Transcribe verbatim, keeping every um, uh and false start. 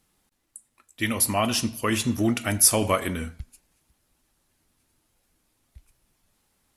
Den osmanischen Bräuchen wohnt ein Zauber inne.